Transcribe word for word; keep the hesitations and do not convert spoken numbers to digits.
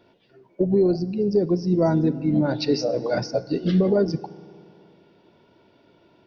Ubuyobozi bw'inzego z'ibanze bw'i Manchester bwasabye imbabazi ku